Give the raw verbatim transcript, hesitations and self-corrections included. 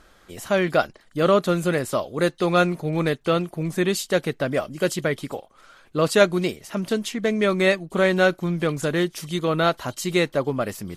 사흘간 여러 전선에서 오랫동안 공언했던 공세를 시작했다며 이같이 밝히고 러시아군이 삼천칠백 명의 우크라이나 군 병사를 죽이거나 다치게 했다고 말했습니다.